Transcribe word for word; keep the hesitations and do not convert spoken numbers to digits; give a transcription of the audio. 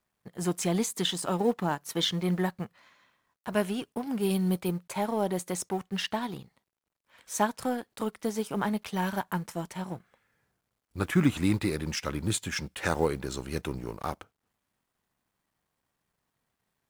Sozialistisches Europa zwischen den Blöcken. Aber wie umgehen mit dem Terror des Despoten Stalin? Sartre drückte sich um eine klare Antwort herum. Natürlich lehnte er den stalinistischen Terror in der Sowjetunion ab.